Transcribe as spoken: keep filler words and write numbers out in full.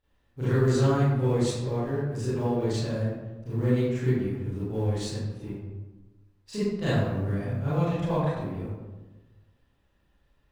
But her resigned voice brought her, as it always had, the ready tribute of the boy's sympathy. "Sit down, Graham. I want to talk to you."